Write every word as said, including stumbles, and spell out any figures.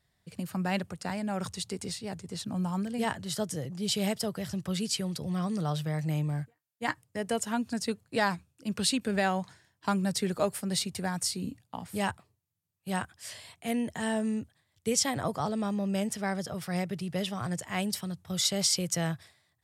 van beide partijen nodig. Dus dit is, ja, dit is een onderhandeling. Ja, dus, dat, dus je hebt ook echt een positie om te onderhandelen als werknemer. Ja, dat, dat hangt natuurlijk, ja, in principe wel, hangt natuurlijk ook van de situatie af. Ja, ja. En um, dit zijn ook allemaal momenten waar we het over hebben die best wel aan het eind van het proces zitten.